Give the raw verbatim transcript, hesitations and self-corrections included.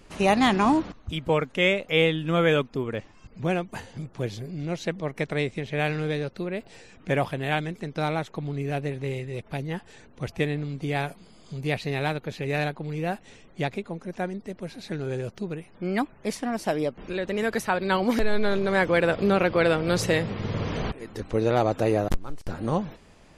Diana, ¿no? ¿Y por qué el nueve de octubre? Bueno, pues no sé por qué tradición será el nueve de octubre, pero generalmente en todas las comunidades de, de España pues tienen un día un día señalado que es el Día de la Comunidad, y aquí concretamente pues es el nueve de octubre. No, eso no lo sabía. Lo he tenido que saber en algún momento, pero no, no me acuerdo, no recuerdo, no sé. Después de la batalla de Almanza, ¿no?